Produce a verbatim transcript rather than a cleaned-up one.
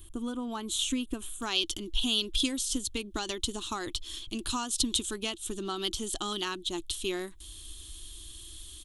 The little one's shriek of fright and pain pierced his big brother to the heart and caused him to forget for the moment his own abject fear.